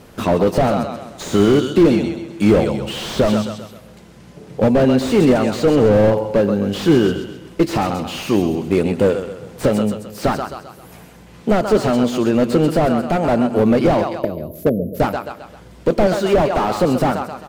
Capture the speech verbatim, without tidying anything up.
考得上持定永生。我们信仰生活本是一场属灵的征战，那这场属灵的征战，当然我们要打胜仗，不但是要打胜仗，